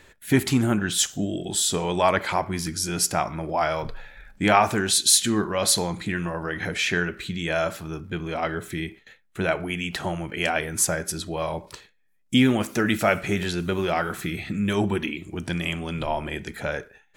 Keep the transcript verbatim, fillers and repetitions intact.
fifteen hundred schools, so a lot of copies exist out in the wild. The authors Stuart Russell and Peter Norvig have shared a P D F of the bibliography for that weighty tome of A I Insights as well. Even with thirty-five pages of bibliography, nobody with the name Lindahl made the cut.